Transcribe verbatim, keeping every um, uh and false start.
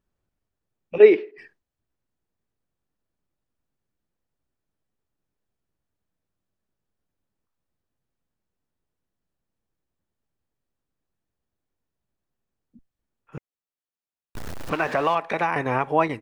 เฮ้ยมันอาจจะรอดก็ได้นะเพราะว่าอย่าง